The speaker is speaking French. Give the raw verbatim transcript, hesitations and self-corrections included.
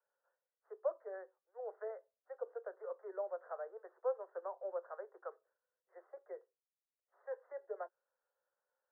C'est pas que nous on fait, tu sais, comme ça, t'as dit, ok, là on va travailler, mais c'est pas non seulement on va travailler, t'es comme, je sais que ce type de ma...